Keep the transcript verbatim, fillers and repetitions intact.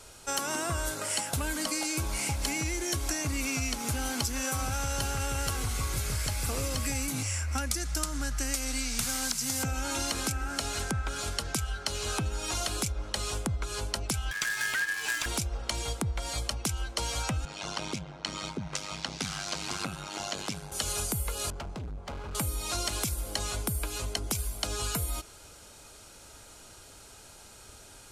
बन गई हीर तेरी रांझिया, हो गई अज तो मैं तेरी रांझिया।